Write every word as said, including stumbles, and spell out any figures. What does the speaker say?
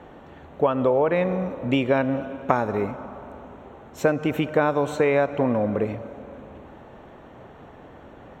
Cuando oren, digan: Padre, santificado sea tu nombre.